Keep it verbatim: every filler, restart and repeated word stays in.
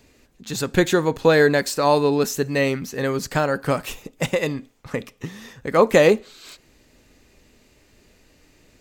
just a picture of a player next to all the listed names, and it was Connor Cook. And like, like okay.